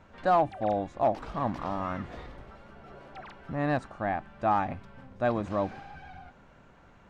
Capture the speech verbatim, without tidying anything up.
Delphos. Oh, come on. Man, that's crap. Die. Die with rope.